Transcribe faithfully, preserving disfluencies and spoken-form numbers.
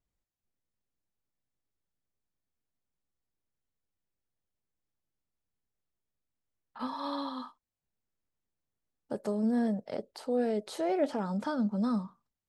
아, 너는 애초에 추위를 잘 안 타는구나.